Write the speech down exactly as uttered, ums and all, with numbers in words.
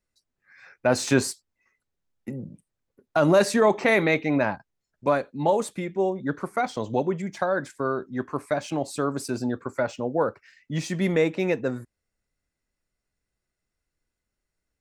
That's just, unless you're okay making that. But most people, you're professionals. What would you charge for your professional services and your professional work? You should be making it the